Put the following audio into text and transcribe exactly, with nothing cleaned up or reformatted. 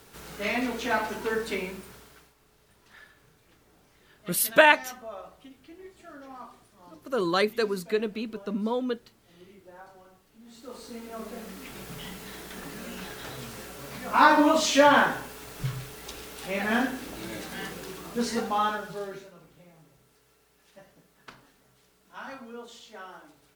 Daniel chapter thirteen. Respect! Have, uh, can, can you turn off? Um, Not for the life that was going to be, but the moment. Leave that one. Can you still see me okay? I will shine. Amen? Amen. This is a modern version of a candle. I will shine.